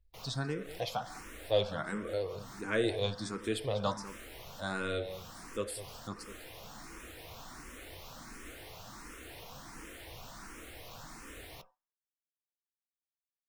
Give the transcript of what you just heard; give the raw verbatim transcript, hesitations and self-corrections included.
Het is een leer? Hij is vijf. vijf jaar. En, uh, hij heeft dus autisme en dat... Uh, dat, dat